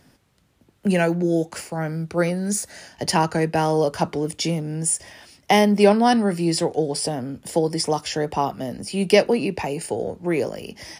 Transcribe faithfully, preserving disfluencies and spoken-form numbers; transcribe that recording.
you know, walk from Bryn's, a Taco Bell, a couple of gyms. And the online reviews are awesome for this luxury apartments. You get what you pay for, really.